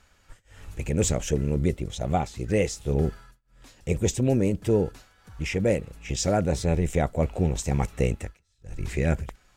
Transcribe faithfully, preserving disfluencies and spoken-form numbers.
perché noi siamo solo un obiettivo, salvarsi. Il resto, e in questo momento dice bene, ci sarà da sarrifiare qualcuno, stiamo attenti a chi sarrifiare, perché